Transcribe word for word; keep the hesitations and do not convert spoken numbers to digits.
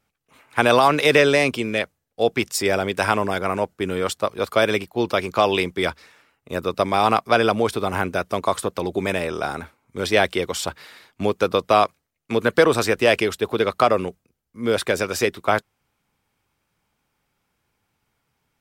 hänellä on edelleenkin ne opit siellä, mitä hän on aikanaan oppinut, josta, jotka on edelleenkin kultaakin kalliimpia. Ja tota, mä aina välillä muistutan häntä, että on kaksituhattaluku meneillään myös jääkiekossa. Mutta, tota, mutta ne perusasiat jääkiekosta ei ole kuitenkaan kadonnut myöskään sieltä seitsemänkymmentäkahdeksan.